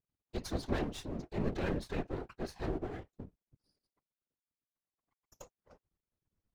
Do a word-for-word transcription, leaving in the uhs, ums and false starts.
It was mentioned in the Domesday Book as Henbury.